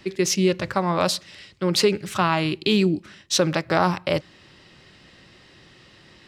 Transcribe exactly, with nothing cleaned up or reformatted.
Det er vigtigt at sige, at der kommer også nogle ting fra E U, som der gør, at